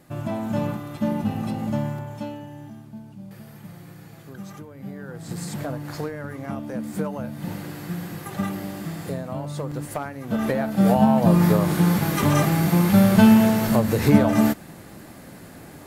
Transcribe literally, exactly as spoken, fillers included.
What it's doing here is just kind of clearing out that fillet and also defining the back wall of the of the heel.